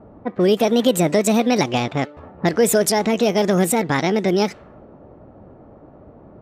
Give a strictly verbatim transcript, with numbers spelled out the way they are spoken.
मैं पूरी करने की जद्दोजहद में लग गया था और कोई सोच रहा था कि अगर दो हज़ार बारह में दुनिया